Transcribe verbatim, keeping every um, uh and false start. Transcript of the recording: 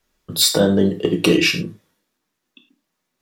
Outstanding education.